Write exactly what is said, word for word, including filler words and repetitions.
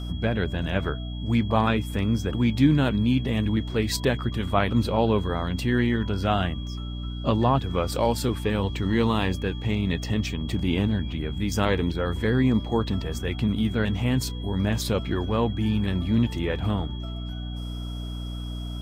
Better than ever, we buy things that we do not need and we place decorative items all over our interior designs. A lot of us also fail to realize that paying attention to the energy of these items are very important, as they can either enhance or mess up your well-being and unity at home.